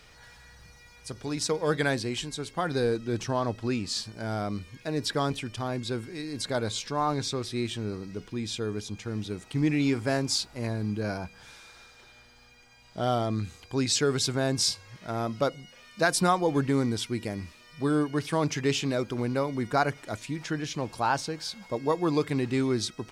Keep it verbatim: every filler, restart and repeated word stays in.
It's a police organization, so it's part of the, the Toronto Police. Um, and it's gone through times of, it's got a strong association with the police service in terms of community events and uh, um, police service events. Um, but that's not what we're doing this weekend. We're we're throwing tradition out the window. We've got a, a few traditional classics, but what we're looking to do is we're